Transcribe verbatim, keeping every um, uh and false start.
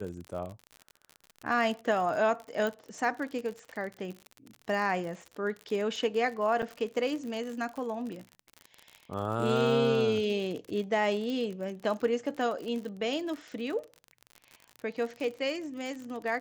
e tal. Ah, então, eu, eu, sabe por que que eu descartei praias? Porque eu cheguei agora, eu fiquei três meses na Colômbia. Ah, E, e daí, então por isso que eu tô indo bem no frio, porque eu fiquei três meses no lugar